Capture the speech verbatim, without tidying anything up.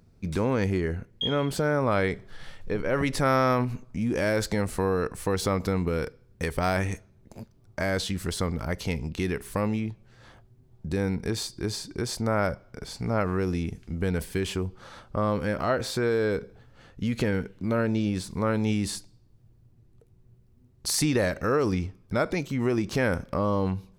you doing here? You know what I'm saying? Like, if every time you asking for, for something, but if I ask you for something, I can't get it from you, then it's it's it's not it's not really beneficial. Um, and Art said you can learn these learn these see that early, and I think you really can. Um,